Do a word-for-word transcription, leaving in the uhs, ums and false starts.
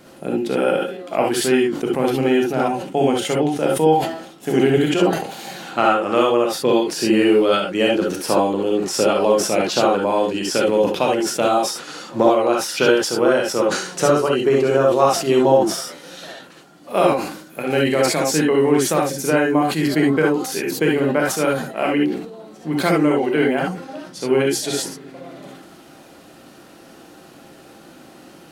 And uh, obviously the prize money is now almost trebled, therefore I think we're doing a good job. Uh, I know when I spoke to you uh, at the end of the tournament uh, alongside Charlie Mould, you said, well, the planning starts more or less straight away. So tell us what you've been doing over the last few months. Oh, I know you guys can't see, but we've already started today. The marquee's being built, it's bigger and better. I mean, we kind of know what we're doing now. So it's just